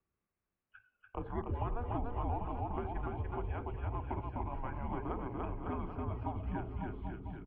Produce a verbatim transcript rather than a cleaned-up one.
Es recomana que els menors vagin acompanyats d'una persona major d'edat en casos d'urgència.